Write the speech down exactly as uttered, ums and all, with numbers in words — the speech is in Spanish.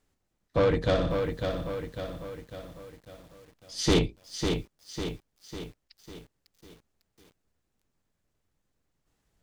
Fabricado, fabricado, fabricado, fabricado, fabricado, fabricado. Sí, sí, sí, sí, sí, sí.